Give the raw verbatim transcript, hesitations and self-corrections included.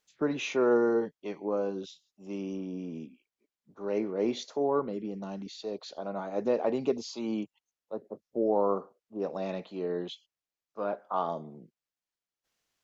Pretty sure it was the Gray Race Tour, maybe in 'ninety-six. I don't know. I, I did, I didn't get to see like before the Atlantic years, but um